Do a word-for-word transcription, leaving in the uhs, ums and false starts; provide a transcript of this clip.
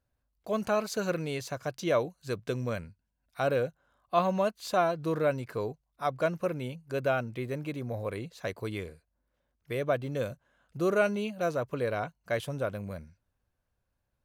कन्धार सोहोरनि साखाथियाव जोबदोंमोन आरो अहमद शाह दुर्रानीखौ आफगानफोरनि गोदान दैदेनगिरि महरै सायख'यो, बेबादिनो दुर्रानी राजाफोलेरा गायसनजादोंमोन।